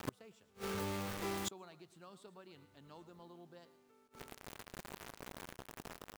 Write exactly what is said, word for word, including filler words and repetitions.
conversation. So when I get to know somebody and, and know them a little bit,